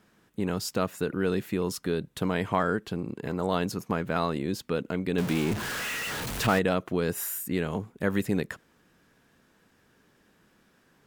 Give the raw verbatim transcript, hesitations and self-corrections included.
you know, stuff that really feels good to my heart and, and aligns with my values, but I'm going to be tied up with, you know, everything that